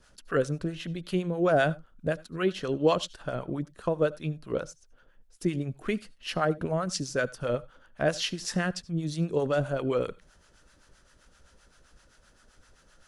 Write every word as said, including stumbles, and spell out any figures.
Presently, she became aware that Rachel watched her with covert interest, stealing quick, shy glances at her as she sat musing over her work.